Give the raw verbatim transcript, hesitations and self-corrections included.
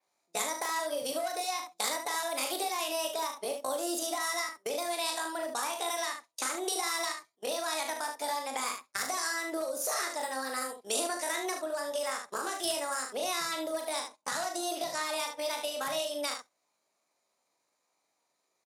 ජනතාවගේ විරෝධය ජනතාව නැගිටලා එන එක මේ පොලිසිය දාලා වෙන වෙන එකම්වල බය කරලා ඡන්දි දාලා මේවා යටපත් කරන්න බෑ. අද ආණ්ඩුව උත්සාහ කරනවා නම් මෙහෙම කරන්න පුළුවන් කියලා මම කියනවා. මේ ආණ්ඩුවට තව දීර්ඝ කාලයක් මේ රටේ බලේ ඉන්න